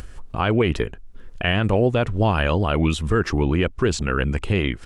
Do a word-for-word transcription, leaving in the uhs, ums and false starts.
I waited, and all that while I was virtually a prisoner in the cave.